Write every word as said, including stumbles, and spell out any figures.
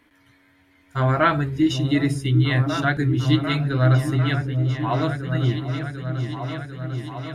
Тавара мӗнле ҫитерессине, ҫакӑн ҫит ӗнкӗ ларассине пулмалӑртнӑ-и?